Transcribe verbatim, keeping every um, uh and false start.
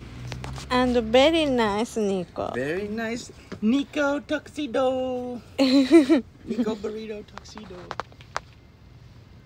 And very nice, Nico. Very nice, Nico tuxedo. Nico burrito tuxedo.